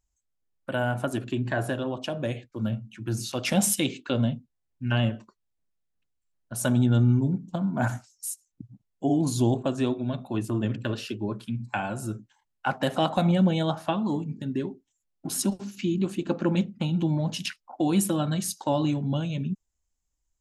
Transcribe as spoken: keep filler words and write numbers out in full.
pra fazer, porque em casa era lote aberto, né? Tipo, só tinha cerca, né? Na época. Essa menina nunca mais ousou fazer alguma coisa. Eu lembro que ela chegou aqui em casa, até falar com a minha mãe, ela falou, entendeu? O seu filho fica prometendo um monte de coisa lá na escola e o mãe é